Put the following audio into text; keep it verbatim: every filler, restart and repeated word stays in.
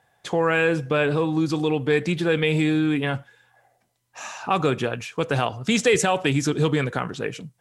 Torres, but he'll lose a little bit. D J LeMahieu, you know, I'll go Judge. What the hell? If he stays healthy, he's he'll be in the conversation.